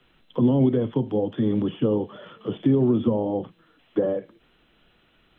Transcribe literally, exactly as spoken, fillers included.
along with that football team, would show a steel resolve that